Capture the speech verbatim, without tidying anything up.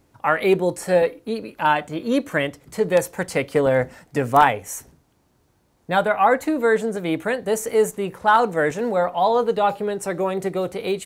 are able to e, uh, to ePrint to this particular device. Now there are two versions of ePrint. This is the cloud version where all of the documents are going to go to H